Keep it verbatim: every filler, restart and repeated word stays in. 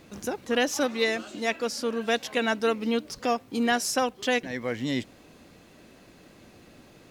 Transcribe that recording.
Zatrę sobie jako suróweczkę na drobniutko i na soczek. Najważniejsze.